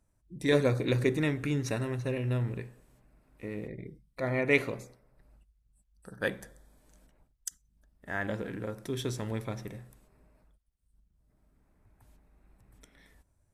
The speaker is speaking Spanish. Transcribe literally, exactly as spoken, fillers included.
Dios, los, los que tienen pinzas, no me sale el nombre. Eh, cangrejos. Perfecto. Ah, los, los tuyos son muy fáciles.